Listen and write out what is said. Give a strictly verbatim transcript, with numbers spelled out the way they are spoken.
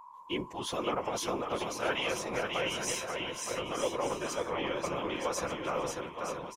Impuso normas autoritarias en el país, pero no logró un desarrollo económico acertado.